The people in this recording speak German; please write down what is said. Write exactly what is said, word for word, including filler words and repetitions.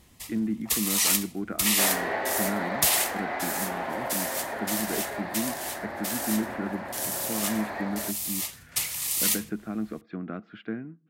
in die E-Commerce-Angebote anderer hinein, oder die anderen auch, und versuchen so exklusiv, exklusiv wie möglich, also vorrangig wie möglich die äh, beste Zahlungsoption darzustellen.